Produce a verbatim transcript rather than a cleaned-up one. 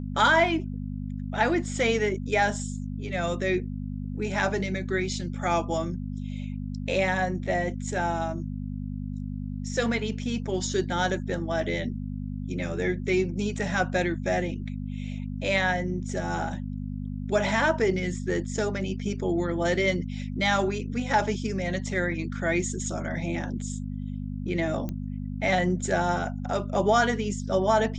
I I would say that yes, you know, the we have an immigration problem, and that um, so many people should not have been let in. You know, they they need to have better vetting. And uh, what happened is that so many people were let in. Now we we have a humanitarian crisis on our hands. You know, and uh, a, a lot of these, a lot of